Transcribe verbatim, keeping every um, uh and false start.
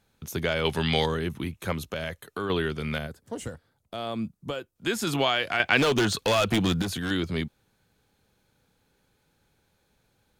It's the guy Overmore if he comes back earlier than that. For sure. Um, but this is why I, I know there's a lot of people that disagree with me.